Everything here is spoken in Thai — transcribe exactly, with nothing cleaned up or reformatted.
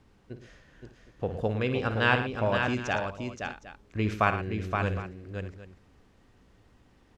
ผมคงไม่มีอำนาจพอที่จะที่จะรีฟันรีฟันเงิน